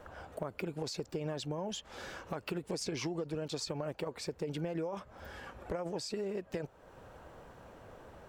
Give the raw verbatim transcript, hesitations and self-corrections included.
com aquilo que você tem nas mãos, aquilo que você julga durante a semana que é o que você tem de melhor, para você tentar